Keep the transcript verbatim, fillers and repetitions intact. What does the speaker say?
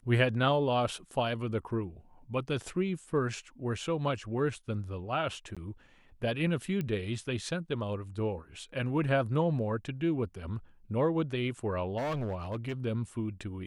We had now lost five of the crew, but the three first were so much worse than the last two that in a few days they sent them out of doors, and would have no more to do with them, nor would they for a long while give them food to eat.